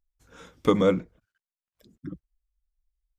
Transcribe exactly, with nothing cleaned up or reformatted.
Pas mal.